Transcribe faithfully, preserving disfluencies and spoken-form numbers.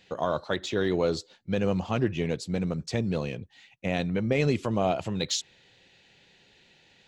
Our criteria was minimum one hundred units, minimum ten million. And mainly from a, from an ex-